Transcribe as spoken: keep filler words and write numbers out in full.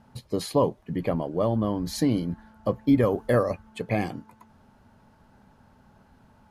The slope to become a well-known scene of Edo-era Japan.